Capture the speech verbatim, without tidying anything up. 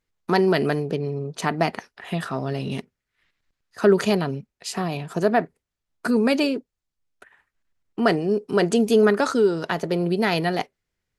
มันเหมือนมันเป็นชาร์จแบตอะให้เขาอะไรเงี้ยเขารู้แค่นั้นใช่เขาจะแบบคือไม่ได้เหมือนเหมือนจริงๆมันก็คืออาจจะเป็นวินัยนั่นแหละ